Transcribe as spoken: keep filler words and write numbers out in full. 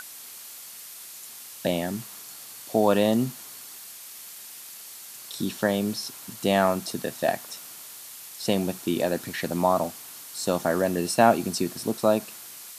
Bam. Pull it in. Keyframes down to the effect. Same with the other picture of the model. So if I render this out, you can see what this looks like.